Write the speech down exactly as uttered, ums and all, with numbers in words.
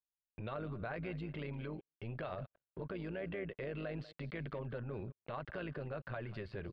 నాలుగు బ్యాగేజీ క్లెయిమ్లు ఇంకా ఒక యునైటెడ్ ఎయిర్లైన్స్ టికెట్ కౌంటర్ను తాత్కాలికంగా ఖాళీ చేశారు.